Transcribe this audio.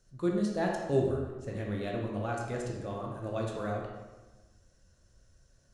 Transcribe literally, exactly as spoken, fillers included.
Goodness, that's over, said Henrietta when the last guest had gone and the lights were out.